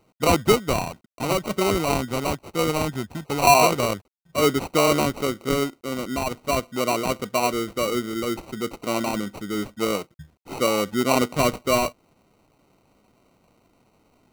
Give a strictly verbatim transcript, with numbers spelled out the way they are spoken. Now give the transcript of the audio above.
The good dog. I like storylines. I like storylines and people like good. Oh, the storyline so good, and not the stuff that I like about it is that it relates to this going on into this good. So, if you want to touch that,